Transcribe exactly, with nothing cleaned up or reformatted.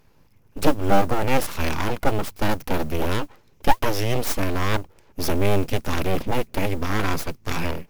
جب لوگوں نے اس خیال کو مسترد کر دیا کہ عظیم سیلاب زمین کی تاریخ میں کئی بار آ سکتا ہے